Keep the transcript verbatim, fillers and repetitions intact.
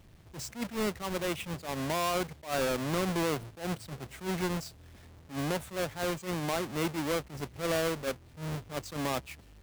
The sleeping accommodations are marred by a number of bumps and protrusions. The muffler housing might maybe work as a pillow, but mm, not so much.